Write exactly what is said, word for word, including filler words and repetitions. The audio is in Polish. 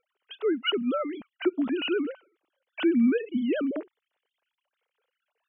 Stoi przed nami, czy uwierzymy? Czy my jemu?